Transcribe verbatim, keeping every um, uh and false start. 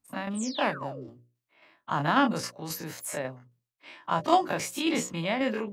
с нами не так давно, а нам искусстве в целом, о том, как стили сменяли друг